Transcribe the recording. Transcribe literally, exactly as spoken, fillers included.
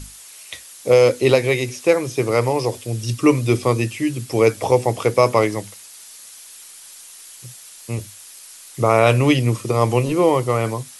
Euh, et l'agrég externe, c'est vraiment genre ton diplôme de fin d'études pour être prof en prépa, par exemple. Mm. Bah, nous, il nous faudrait un bon niveau hein, quand même. Hein.